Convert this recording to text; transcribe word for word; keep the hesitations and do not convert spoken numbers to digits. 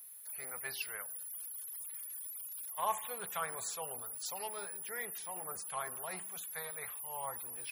king of Israel. After the time of Solomon, Solomon, during Solomon's time, life was fairly hard in Israel.